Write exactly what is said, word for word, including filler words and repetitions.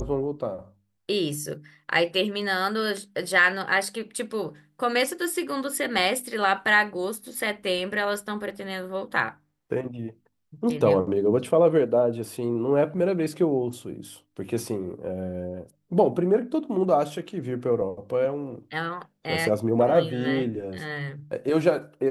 vão voltar. Isso. Aí terminando, já no, acho que, tipo, começo do segundo semestre, lá para agosto, setembro, elas estão pretendendo voltar. Entendi. Então, Entendeu? amiga, eu vou te falar a verdade, assim, não é a primeira vez que eu ouço isso. Porque, assim, é... bom, primeiro que todo mundo acha que vir para a Europa é um... É, um- vai é ser as mil sonho, né? maravilhas. É. Eu já,